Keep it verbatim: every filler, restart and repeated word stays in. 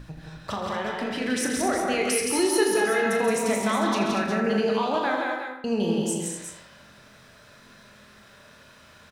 Colorado Computer Support, the exclusive Veterans Voice technology partner meeting all of our needs.